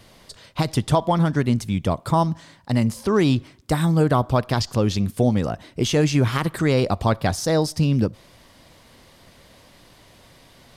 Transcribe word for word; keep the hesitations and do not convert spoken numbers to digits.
Head to top one hundred interview dot com, and then three, download our podcast closing formula. It shows you how to create a podcast sales team that